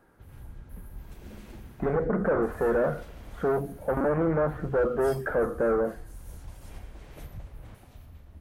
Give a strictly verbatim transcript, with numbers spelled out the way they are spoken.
Tiene por cabecera su homónima ciudad de Cartago.